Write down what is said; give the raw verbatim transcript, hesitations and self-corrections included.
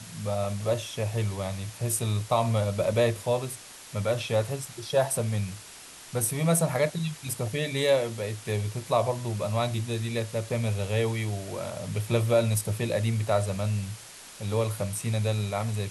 ما بقاش حلو، يعني تحس الطعم بقى بايت خالص. ما بقاش هتحس الشاي احسن منه. بس في مثلا حاجات تانية في النسكافيه اللي هي بقت بتطلع برضو بانواع جديده دي، اللي هتلاقيها بتعمل رغاوي، وبخلاف بقى النسكافيه القديم بتاع زمان اللي هو الخمسينة ده اللي عامل زي